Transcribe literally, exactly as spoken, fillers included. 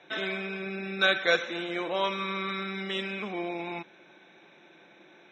إن كثيرا منهم